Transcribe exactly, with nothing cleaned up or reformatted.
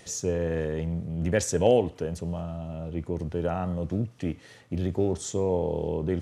In diverse volte, insomma, ricorderanno tutti il ricorso del